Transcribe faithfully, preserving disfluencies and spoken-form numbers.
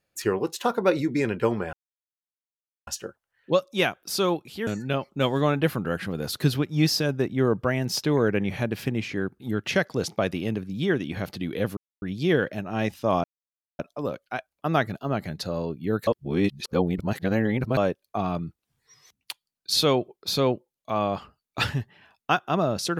here. Let's talk about you being a Dome Master. Well, yeah. So here, no, no, we're going a different direction with this, because what you said that you're a brand steward and you had to finish your your checklist by the end of the year that you have to do every, every year, and I thought, look, I, I'm not gonna, I'm not gonna tell your boy don't eat my, but um, so so uh, I, I'm a certified